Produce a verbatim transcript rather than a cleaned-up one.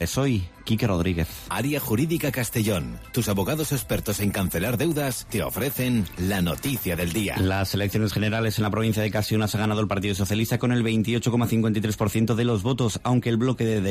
Soy Quique Rodríguez. Área Jurídica Castellón. Tus abogados expertos en cancelar deudas te ofrecen la noticia del día. Las elecciones generales en la provincia de Castellón ha ganado el Partido Socialista con el veintiocho coma cincuenta y tres por ciento de los votos, aunque el bloque de